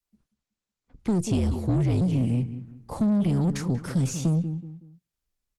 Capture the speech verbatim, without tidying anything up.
不解胡人语，空留楚客心。